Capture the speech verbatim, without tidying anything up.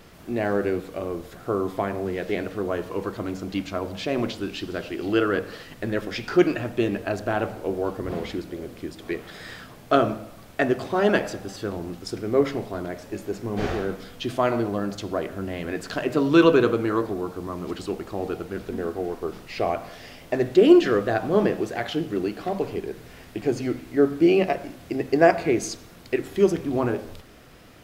narrative of her finally, at the end of her life, overcoming some deep childhood shame, which is that she was actually illiterate, and therefore she couldn't have been as bad of a war criminal as she was being accused of being. Um, and the climax of this film, the sort of emotional climax, is this moment where she finally learns to write her name. And it's, it's a little bit of a miracle worker moment, which is what we called it, the, the miracle worker shot. And the danger of that moment was actually really complicated, because you, you're being, in, in that case, it feels like you want to